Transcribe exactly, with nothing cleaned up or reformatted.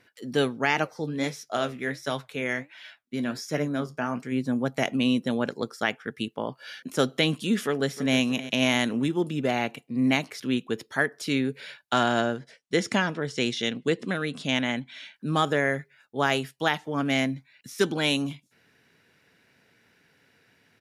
the radicalness of your self-care, you know, setting those boundaries and what that means and what it looks like for people. So thank you for listening. And we will be back next week with part two of this conversation with Marie Cannon, mother, wife, Black woman, sibling,